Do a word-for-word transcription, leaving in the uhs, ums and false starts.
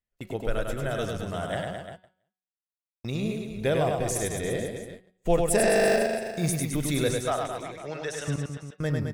cu operațiunea răzbunarea, ni de la P S D forțează instituțiile statului, unde sunt